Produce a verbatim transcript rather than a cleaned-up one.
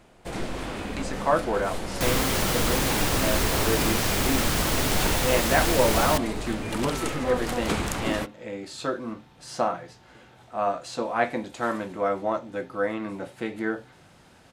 piece of cardboard out the same dimensions as where it needs to be. And that will allow me to look at everything in a certain size. Uh, so I can determine, do I want the grain in the figure